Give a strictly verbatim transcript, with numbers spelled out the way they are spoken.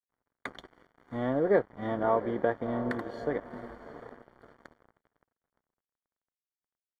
And there we go. And I'll be back in just a second.